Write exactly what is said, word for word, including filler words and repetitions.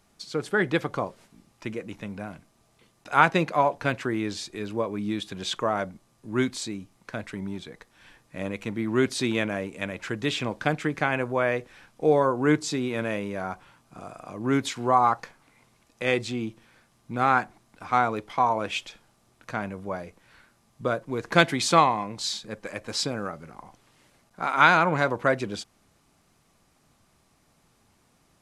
So it's very difficult to get anything done. I think alt country is, is what we use to describe rootsy country music. And it can be rootsy in a in a traditional country kind of way, or rootsy in a, uh, uh, a roots rock, edgy, not highly polished kind of way, but with country songs at the, at the center of it all. I, I don't have a prejudice.